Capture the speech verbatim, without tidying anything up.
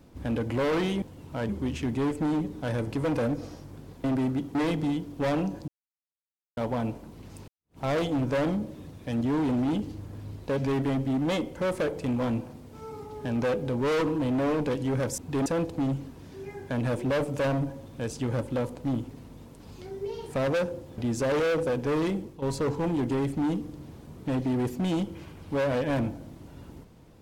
And the glory which you gave me, I have given them, maybe, maybe one, one. I in them, and you in me, that they may be made perfect in one, and that the world may know that you have sent me, and have loved them as you have loved me. Father, I desire that they also whom you gave me may be with me where I am,